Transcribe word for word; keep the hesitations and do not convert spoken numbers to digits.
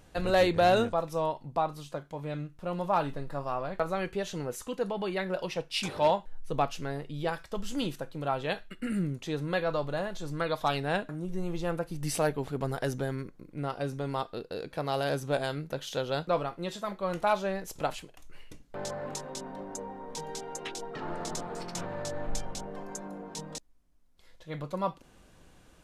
M-Label bardzo, bardzo, że tak powiem, promowali ten kawałek. Sprawdzamy pierwszy numer. Skute Bobo i Jangle Osia Cicho. Zobaczmy, jak to brzmi w takim razie. Czy jest mega dobre, czy jest mega fajne. Nigdy nie widziałem takich dislike'ów chyba na S B M, na S B M, kanale S B M, tak szczerze. Dobra, nie czytam komentarzy, sprawdźmy. Czekaj, bo to ma...